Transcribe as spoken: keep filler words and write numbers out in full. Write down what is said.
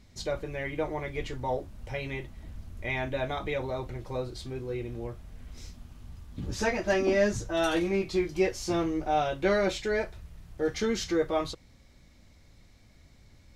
stuff in there. You don't want to get your bolt painted and uh, not be able to open and close it smoothly anymore. The second thing is uh, you need to get some uh, Dura strip or True Strip. I'm sorry.